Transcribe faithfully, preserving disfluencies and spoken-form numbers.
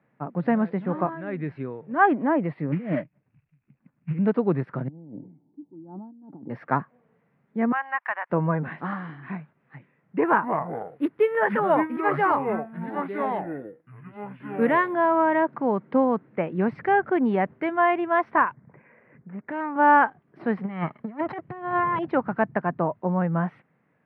あございますでしょうか。ないですよ。ないないですよね。どんなとこですかね。結構山の中ですか。山の中だと思います。はい。では行ってみましょう。行きましょう。行きましょう。浦河原区を通って吉川区にやってまいりました。時間はそうですね、よんじゅっぷん以上かかったかと思います。